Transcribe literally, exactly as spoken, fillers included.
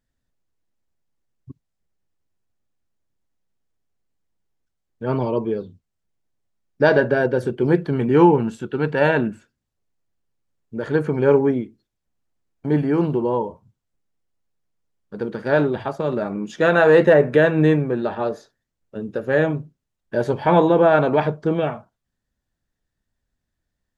يا نهار ابيض. لا ده ده ده ستمائة مليون مش ستمائة الف. داخلين في مليار وي. مليون دولار. انت متخيل اللي حصل؟ يعني مش كان انا بقيت هتجنن من اللي حصل. انت فاهم؟ يا سبحان الله بقى، انا الواحد طمع.